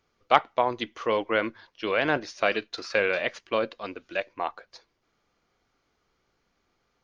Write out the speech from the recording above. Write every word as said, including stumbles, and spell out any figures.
bug bounty program, Joanna decided to sell her exploit on the black market.